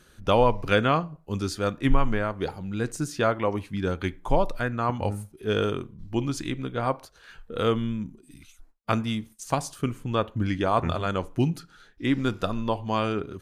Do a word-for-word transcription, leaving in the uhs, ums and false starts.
Dauerbrenner und es werden immer mehr. Wir haben letztes Jahr, glaube ich, wieder Rekordeinnahmen mhm. auf äh, Bundesebene gehabt. Ähm, an die fast fünfhundert Milliarden mhm. allein auf Bundebene, dann nochmal